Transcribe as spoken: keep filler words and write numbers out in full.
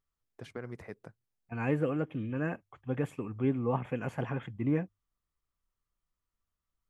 تشميره مية حته. انا عايز اقول لك ان انا كنت باجي اسلق البيض اللي هو حرفيا اسهل حاجه في الدنيا.